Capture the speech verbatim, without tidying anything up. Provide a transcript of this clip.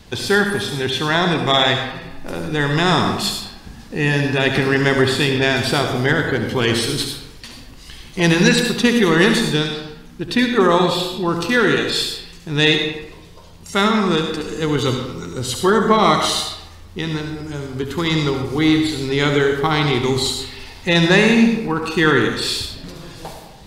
the surface, and they're surrounded by uh, their mounds. And I can remember seeing that in South America in places. And in this particular incident, the two girls were curious, and they found that it was a, a square box in the, uh, between the weeds and the other pine needles, and they were curious.